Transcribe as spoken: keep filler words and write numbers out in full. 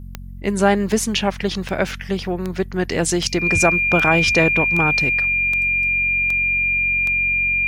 In seinen wissenschaftlichen Veröffentlichungen widmet er sich dem Gesamtbereich der Dogmatik.